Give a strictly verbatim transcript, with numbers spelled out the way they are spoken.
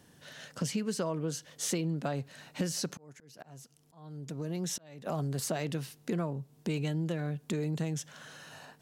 because he was always seen by his supporters as on the winning side, on the side of, you know, being in there, doing things.